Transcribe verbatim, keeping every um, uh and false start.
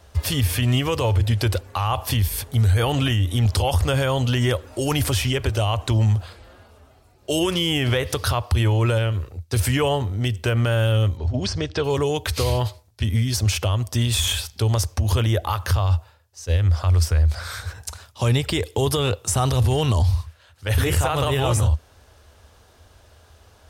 Pfiff-Niveau da bedeutet Abpfiff im Hörnli, im trockenen Hörnli, ohne Verschiebedatum, ohne Wetterkapriole, dafür mit dem äh, Hausmeteorolog da bei uns am Stammtisch, Thomas Bucheli, aka Sam. Hallo Sam. Hoi Niki oder Sandra Bohner. Welche Sandra Bohner?